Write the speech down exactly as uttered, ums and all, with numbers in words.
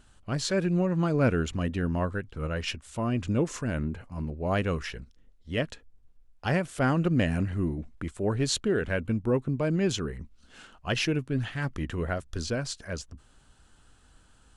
I said in one of my letters, my dear Margaret, that I should find no friend on the wide ocean. Yet I have found a man who, before his spirit had been broken by misery, I should have been happy to have possessed as the